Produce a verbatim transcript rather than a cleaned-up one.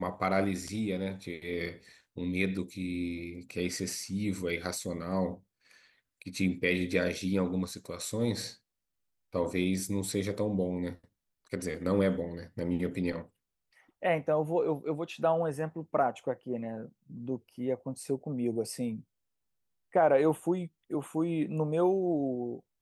uma paralisia, né? Que é um medo que, que é excessivo, é irracional, que te impede de agir em algumas situações, talvez não seja tão bom, né? Quer dizer, não é bom, né? Na minha opinião. É, então eu vou, eu, eu vou te dar um exemplo prático aqui, né? Do que aconteceu comigo, assim. Cara, eu fui, eu fui no meu,